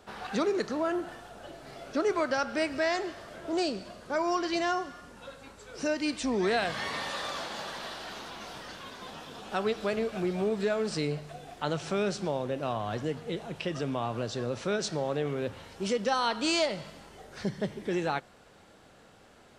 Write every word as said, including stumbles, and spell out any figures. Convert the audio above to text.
Is only little one. He's only about that big, Ben, isn't he? How old is he now? thirty-two. thirty-two, yeah. And we, when we moved down, see, and the first morning, oh, isn't it, it, kids are marvellous, you know. The first morning, we were, he said, Dad, dear, because he's like,